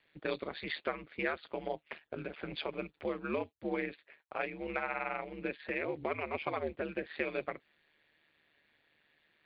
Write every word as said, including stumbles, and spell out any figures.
de otras instancias como el Defensor del Pueblo, pues hay una un deseo, bueno, no solamente el deseo de participar,